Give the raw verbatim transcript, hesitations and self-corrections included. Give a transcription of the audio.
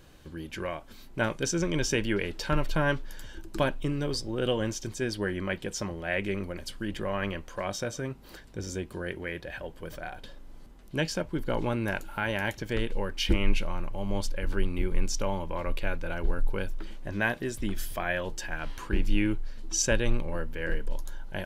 redraw. Now, this isn't going to save you a ton of time, but in those little instances where you might get some lagging when it's redrawing and processing, this is a great way to help with that. Next up, we've got one that I activate or change on almost every new install of AutoCAD that I work with, and that is the File tab preview setting or variable. I